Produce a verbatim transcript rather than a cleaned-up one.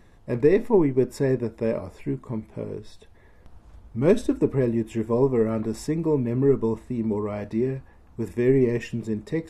and therefore we would say that they are through composed. Most of the preludes revolve around a single memorable theme or idea, with variations in text